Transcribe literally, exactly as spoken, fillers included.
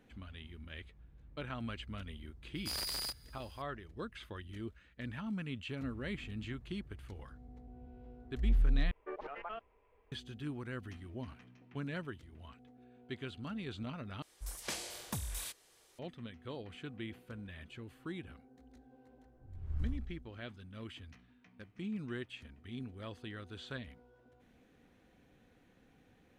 money you make, but how much money you keep, how hard it works for you, and how many generations you keep it for. To be financial is to do whatever you want, whenever you want, because money is not an option. Ultimate goal should be financial freedom. Many people have the notion that being rich and being wealthy are the same.